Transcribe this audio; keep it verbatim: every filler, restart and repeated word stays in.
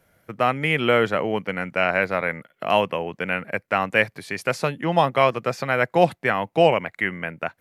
Tämä on niin löysä uutinen, tämä Hesarin autouutinen, että on tehty siis, tässä on Juman kautta, tässä näitä kohtia on kolmekymmentä.